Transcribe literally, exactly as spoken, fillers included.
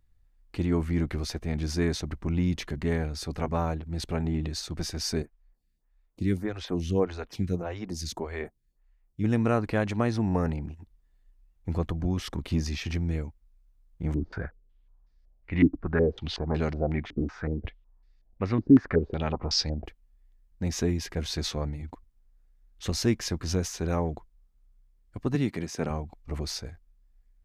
Queria ouvir o que você tem a dizer sobre política, guerra, seu trabalho, minhas planilhas, seu P C C. Queria ver nos seus olhos a tinta da íris escorrer e me lembrar do que há de mais humano em mim, enquanto busco o que existe de meu em você. Queria que pudéssemos ser melhores amigos por sempre, mas não sei se quero ser nada para sempre. Nem sei se quero ser só amigo. Só sei que se eu quisesse ser algo, eu poderia querer ser algo para você.